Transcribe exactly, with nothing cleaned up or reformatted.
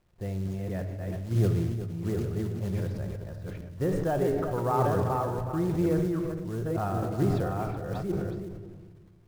thing gets really, really, really interesting. This study corroborates previous uh, research